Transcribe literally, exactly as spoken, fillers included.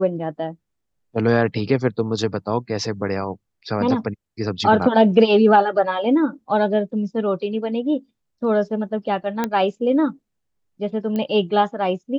बन जाता है चलो यार ठीक है, फिर तुम मुझे बताओ कैसे बढ़िया हो, अच्छा है मतलब ना। पनीर की सब्जी और बना। थोड़ा ग्रेवी वाला बना लेना। और अगर तुमसे रोटी नहीं बनेगी, थोड़ा सा मतलब क्या करना, राइस लेना। जैसे तुमने एक ग्लास राइस ली,